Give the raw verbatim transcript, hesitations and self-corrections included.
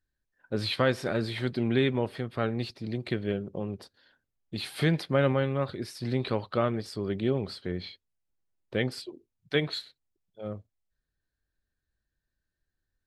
Also ich weiß, also ich würde im Leben auf jeden Fall nicht die Linke wählen. Und ich finde, meiner Meinung nach ist die Linke auch gar nicht so regierungsfähig. Denkst du? Denkst, ja.